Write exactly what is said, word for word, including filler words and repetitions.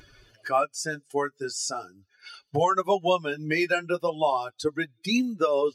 God sent forth his Son, born of a woman, made under the law, to redeem those